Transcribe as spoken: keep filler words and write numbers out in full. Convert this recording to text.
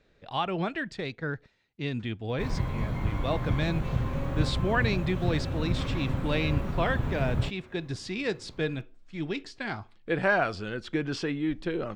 Auto Undertaker in Du Bois, and we welcome in this morning Du Bois Police Chief Blaine Clark. Uh, Chief, good to see you. It's been a few weeks now. It has, and it's good to see you too.